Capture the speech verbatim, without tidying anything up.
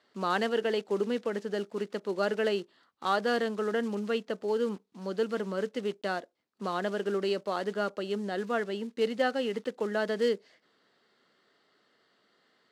மாணவர்களை கொடுமைப்படுத்துதல் குறித்த புகார்களை ஆதாரங்களுடன் முன்வைத்த போதும் முதல்வர் மறுத்துவிட்டார். மாணவர்களுடைய பாதுகாப்பையும் நல்வாழ்வையும் பெரிதாக எடுத்துக் கொள்ளாதது